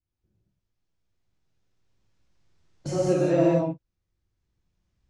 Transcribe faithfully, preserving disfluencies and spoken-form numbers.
Ça, c'est vraiment